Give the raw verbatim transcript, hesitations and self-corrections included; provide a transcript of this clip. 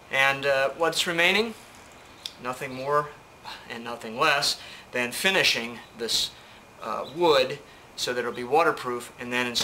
And uh, what's remaining? Nothing more and nothing less than finishing this uh, wood so that it'll be waterproof, and then